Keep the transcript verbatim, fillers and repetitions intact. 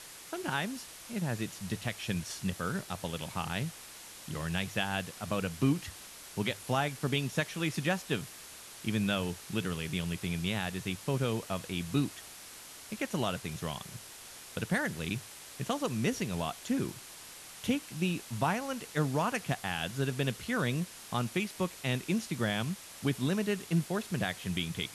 Sometimes it has its detection sniffer up a little high. Your nice ad about a boot will get flagged for being sexually suggestive, even though literally the only thing in the ad is a photo of a boot. It gets a lot of things wrong. But apparently, it's also missing a lot too. Take the violent erotica ads that have been appearing on Facebook and Instagram with limited enforcement action being taken.